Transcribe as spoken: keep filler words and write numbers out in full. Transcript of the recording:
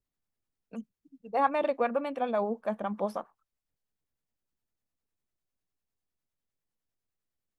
Déjame recuerdo mientras la buscas, tramposa.